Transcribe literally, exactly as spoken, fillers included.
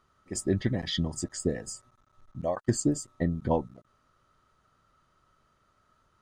His international success: Narcissus and Goldmund.